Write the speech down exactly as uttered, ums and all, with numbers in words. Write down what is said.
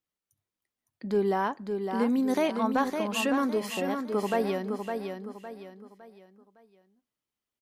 De là, de là, le minerai embarque en chemin de fer pour Bayonne.